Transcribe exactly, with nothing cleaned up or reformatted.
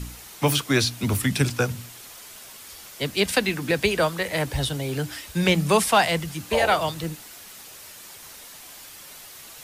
Hvorfor skulle jeg sætte den på flytilstand? Et, fordi du bliver bedt om det af personalet. Men hvorfor er det, de beder dig om det?